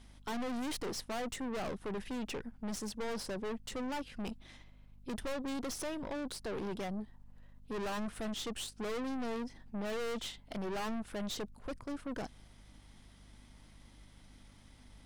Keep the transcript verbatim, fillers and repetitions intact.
I know Eustace far too well for the future, Missus Bolsover, to like me. It will be the same old story again. A long friendship slowly made, marriage, and a long friendship quickly forgotten.